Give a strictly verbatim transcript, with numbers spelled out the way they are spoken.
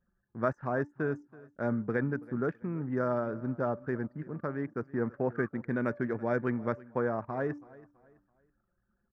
Was heißt es, ähm, Brände zu löschen? Wir sind da präventiv unterwegs, dass wir im Vorfeld den Kindern natürlich auch beibringen, was Feuer heißt.